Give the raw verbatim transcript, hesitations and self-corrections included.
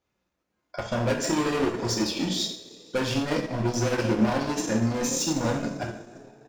Afin d'accélérer le processus, Paginet envisage de marier sa nièce Simone à